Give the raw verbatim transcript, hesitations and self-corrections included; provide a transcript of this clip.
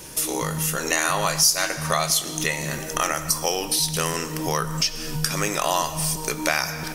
For, for now I sat across from Dan on a cold stone porch, coming off the back